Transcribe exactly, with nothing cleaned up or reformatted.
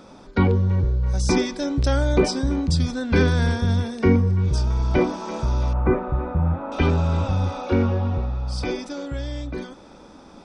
I see them dancing to the night. See the rain come.